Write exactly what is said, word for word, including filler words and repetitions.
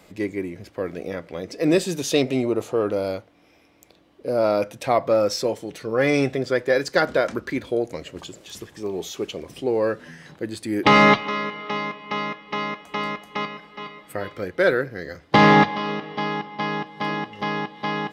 Giggity as part of the amp lines. And this is the same thing you would have heard uh, uh, at the top of uh, Soulful Terrain, things like that. It's got that repeat hold function, which is just like a little switch on the floor. If I just do it, if I play it better, there you go.